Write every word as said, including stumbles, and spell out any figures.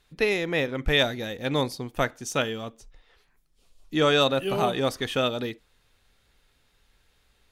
Det är mer en P R-grej än någon som faktiskt säger att jag gör detta jo. här, jag ska köra dit.